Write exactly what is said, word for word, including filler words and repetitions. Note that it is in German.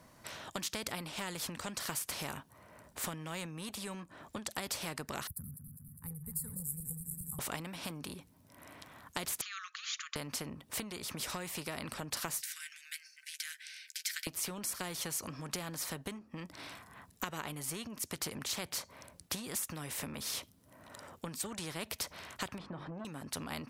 und stellt einen herrlichen Kontrast her von neuem Medium und althergebrachtem. Eine Bitte um Segen auf einem Handy. Als Theologiestudentin finde ich mich häufiger in kontrastvollen Momenten wieder, die Traditionsreiches und Modernes verbinden, aber eine Segensbitte im Chat, die ist neu für mich. Und so direkt hat mich noch niemand um einen